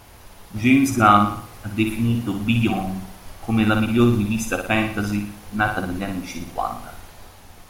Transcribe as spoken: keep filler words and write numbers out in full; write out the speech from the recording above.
James Gunn ha definito "Beyond" come la miglior rivista fantasy nata negli anni cinquanta.